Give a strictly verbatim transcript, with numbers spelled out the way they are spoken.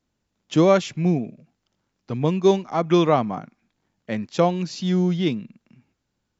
Joash Moo Temenggong Abdul Rahman and Chong Siew Ying.